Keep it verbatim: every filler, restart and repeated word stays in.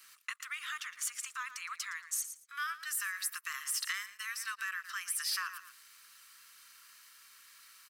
and three hundred sixty-five day returns. Mom deserves the best, and there's no better place to shop.